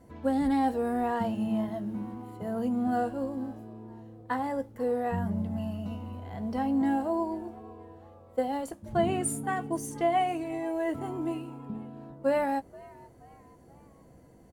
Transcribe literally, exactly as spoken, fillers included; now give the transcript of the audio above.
Whenever I am feeling low, I look around me and I know there's a place that will stay within me where I